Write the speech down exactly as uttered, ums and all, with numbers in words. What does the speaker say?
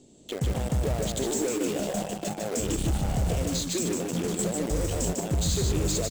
Blasters Radio, and streaming your phone on Sirius